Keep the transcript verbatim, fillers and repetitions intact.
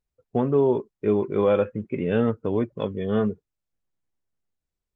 Quando eu, eu era assim criança, oito, nove anos,